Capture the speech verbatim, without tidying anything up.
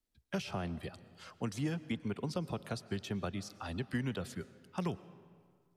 erscheinen werden. Und wir bieten mit unserem Podcast Bildschirm Buddies eine Bühne dafür. Hallo!